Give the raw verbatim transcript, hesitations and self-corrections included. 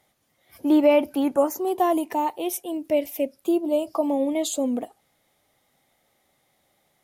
Liberty, voz metálica, es imperceptible como una sombra.